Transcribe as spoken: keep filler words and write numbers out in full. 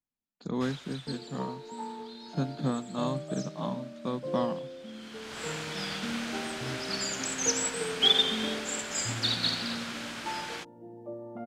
The weekly features center now sit on the bar.